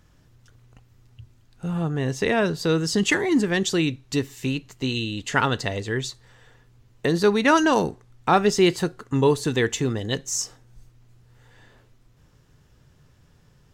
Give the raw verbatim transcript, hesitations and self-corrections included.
Oh, man. So, yeah, so the Centurions eventually defeat the Traumatizers. And so we don't know. Obviously, it took most of their two minutes.